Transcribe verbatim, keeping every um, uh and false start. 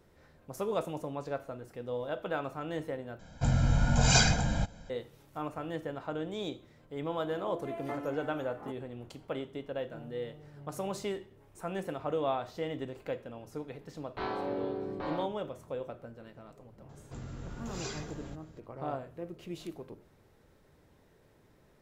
まあ、そこがそもそも間違ってたんですけど、やっぱりあのさんねん生になってあのさんねん生の春に今までの取り組み方じゃダメだっていうふうにもうきっぱり言っていただいたんで、まあ、そのしさんねん生の春は試合に出る機会っていうのもすごく減ってしまったんですけど、今思えばそこは良かったんじゃないかなと思ってます。花見監督になってから、はい、だいぶ厳しいこと